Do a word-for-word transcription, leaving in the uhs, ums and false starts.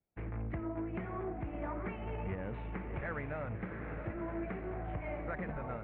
Do you feel me? Yes. Harry, none. Do you care? Second to none.